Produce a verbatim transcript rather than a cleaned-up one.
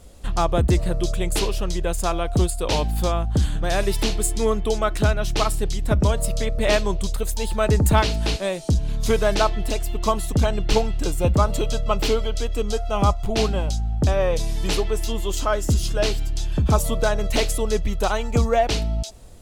Aber Dicker, du klingst so schon wie das allergrößte Opfer. Mal ehrlich, du bist nur ein dummer kleiner Spaß. Der Beat hat neunzig B P M und du triffst nicht mal den Takt. Ey, für deinen Lappentext bekommst du keine Punkte. Seit wann tötet man Vögel bitte mit ner Harpune? Ey, wieso bist du so scheiße schlecht? Hast du deinen Text ohne Beat eingerappt?